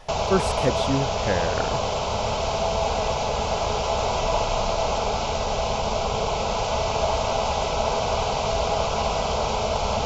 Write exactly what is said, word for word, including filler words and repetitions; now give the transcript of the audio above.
First catch you hair.